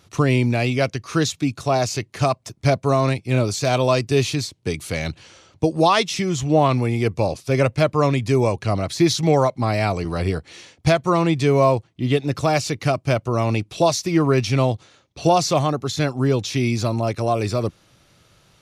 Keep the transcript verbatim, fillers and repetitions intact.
Supreme. Now, you got the crispy classic cupped pepperoni, you know, the satellite dishes. Big fan. But why choose one when you get both? They got a pepperoni duo coming up. See, this is more up my alley right here. Pepperoni duo, you're getting the classic cup pepperoni, plus the original, plus one hundred percent real cheese, unlike a lot of these other